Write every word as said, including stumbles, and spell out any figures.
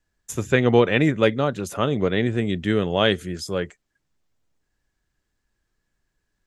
It's the thing about any, like, not just hunting, but anything you do in life is like,